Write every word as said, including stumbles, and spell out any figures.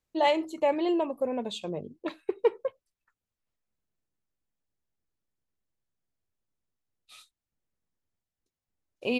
لا انتي تعملي لنا مكرونه بشاميل. ايه